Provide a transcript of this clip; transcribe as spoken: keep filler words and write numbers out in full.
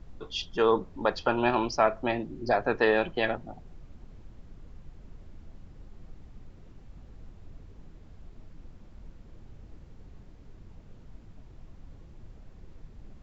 कुछ जो बचपन में हम साथ में जाते थे और किया करते थे।